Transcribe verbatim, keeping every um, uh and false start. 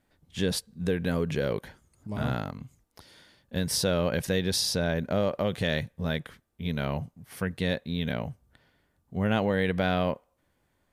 just they're no joke. Wow. Um, and so if they decide, oh, okay, like, you know, forget, you know, we're not worried about